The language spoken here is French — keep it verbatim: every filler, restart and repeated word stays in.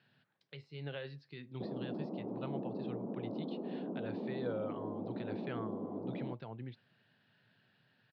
Et c'est une réalisatrice qui est donc c'est une réalisatrice qui est vraiment portée sur le politique. Elle a fait, heu, un donc elle a fait un documentaire en deux mille